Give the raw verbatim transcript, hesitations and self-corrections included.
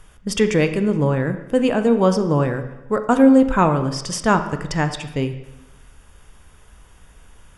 Mister Drake and the lawyer, for the other was a lawyer, were utterly powerless to stop the catastrophe.